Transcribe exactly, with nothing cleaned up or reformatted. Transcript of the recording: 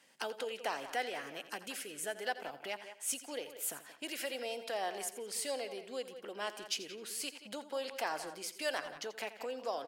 Autorità italiane a difesa della propria sicurezza. Il riferimento è all'espulsione dei due diplomatici russi dopo il caso di spionaggio che ha coinvolto